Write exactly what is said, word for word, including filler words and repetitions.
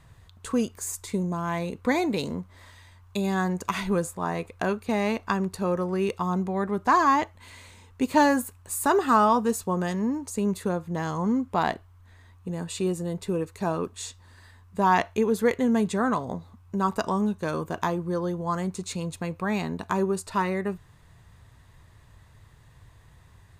tweaks to my branding. And I was like, okay, I'm totally on board with that, because somehow this woman seemed to have known, but you know, she is an intuitive coach, that it was written in my journal not that long ago that I really wanted to change my brand. I was tired of